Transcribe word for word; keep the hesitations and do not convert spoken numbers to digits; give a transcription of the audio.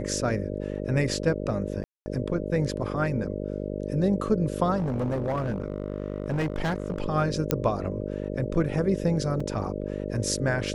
excited, and they stepped on things and put things behind them, and then couldn't find them when they wanted them. And they packed the pies at the bottom and put heavy things on top and smashed